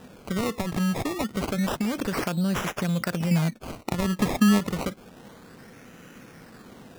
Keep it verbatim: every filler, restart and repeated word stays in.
твой пальтомехонок просто не смотрит с одной системы координат, а вот ты смотришь